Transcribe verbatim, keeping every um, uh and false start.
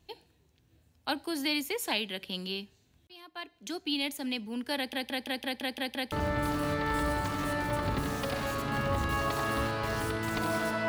और कुछ देर इसे साइड रखेंगे। यहाँ पर जो पीनट्स हमने भून कर रख रख रख रख रख रख रख रख